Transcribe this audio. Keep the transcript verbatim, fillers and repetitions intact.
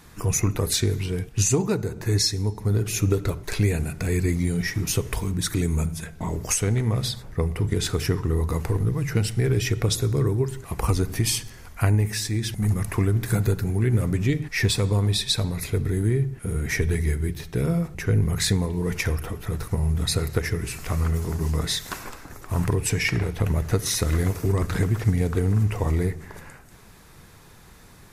კონსულტაციებზე. ზოგადად ეს იმოქმედებს სუდათა მთლიანად აი რეგიონში უსაფრთხოების კლიმატზე. აუხსენი მას, რომ თუ კი ეს ხელშეკრულება გაფორმდება, ჩვენს მიერ ეს შეფასდება როგორც აფხაზეთის ანექსიის მიმართულებით გადადგმული ნაბიჯი შესაბამისი სამართლებრივი შედეგებით და ჩვენ მაქსიმალურად ჩავთავთ, რა თქმა უნდა, საერთაშორისო თანამეგობრობას ამ პროცესში, რათა მათაც ძალიან ყურადღებით მიადევდნენ თვალე